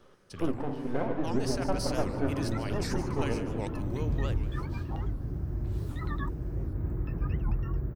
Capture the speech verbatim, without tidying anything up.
On this episode, it is my true pleasure to welcome Will Wood.